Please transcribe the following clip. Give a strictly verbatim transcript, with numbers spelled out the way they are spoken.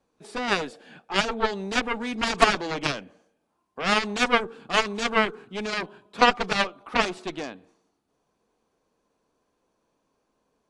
says, I will never read my Bible again. Or I'll never, I'll never, you know, talk about Christ again.